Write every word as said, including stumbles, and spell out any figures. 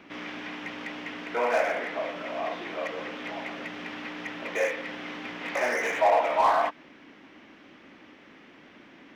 Don't have Henry call no, I'll see how it goes tomorrow. Okay? Henry can call tomorrow.